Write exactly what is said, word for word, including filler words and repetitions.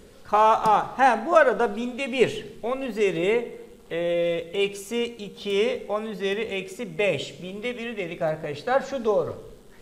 K A. He, bu arada binde bir. on üzeri e, eksi iki, on üzeri eksi beş. Binde biri dedik arkadaşlar. Şu doğru.